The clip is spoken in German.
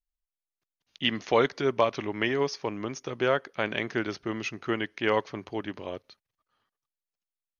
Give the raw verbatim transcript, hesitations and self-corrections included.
Ihm folgte Bartholomäus von Münsterberg, ein Enkel des böhmischen König Georg von Podiebrad.